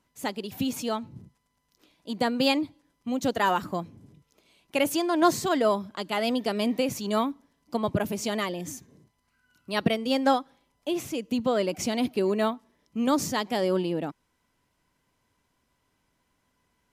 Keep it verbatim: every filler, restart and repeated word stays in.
sacrificio y también mucho trabajo, creciendo no solo académicamente, sino como profesionales y aprendiendo ese tipo de lecciones que uno no saca de un libro.